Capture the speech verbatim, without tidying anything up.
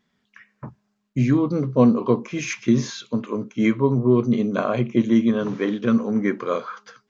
Juden von Rokiškis und Umgebung wurden in nahegelegenen Wäldern umgebracht.